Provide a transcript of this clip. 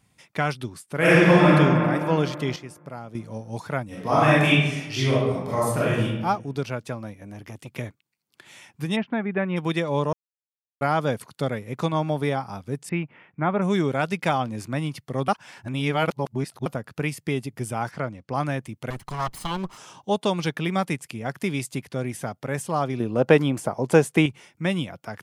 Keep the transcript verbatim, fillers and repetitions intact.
Každú stredu najdôležitejšie správy o ochrane planéty, životnom prostredí a udržateľnej energetike. Dnešné vydanie bude o správe, v ktorej ekonómovia a vedci navrhujú radikálne zmeniť produkt, tak prispieť k záchrane planéty pred kolapsom, o tom, že klimatickí aktivisti, ktorí sa preslávili lepením sa o cesty, menia tak